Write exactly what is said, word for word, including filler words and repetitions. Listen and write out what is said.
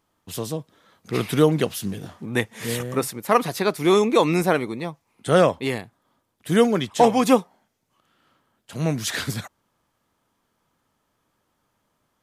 없어서 별로 두려운 게 없습니다. 네, 예. 그렇습니다. 사람 자체가 두려운 게 없는 사람이군요. 저요? 예. 두려운 건 있죠. 어, 뭐죠? 정말 무식한 사람.